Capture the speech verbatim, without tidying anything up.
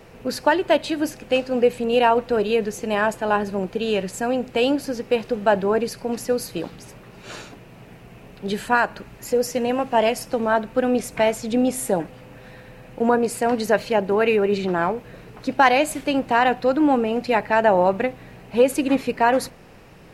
Os qualitativos que tentam definir a autoria do cineasta Lars von Trier são intensos e perturbadores como seus filmes. De fato, seu cinema parece tomado por uma espécie de missão. Uma missão desafiadora e original que parece tentar a todo momento e a cada obra ressignificar os